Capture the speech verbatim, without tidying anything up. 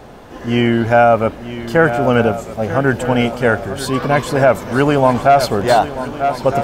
you have a character limit of like one hundred twenty-eight characters, so you can actually have really long passwords. Yeah. But the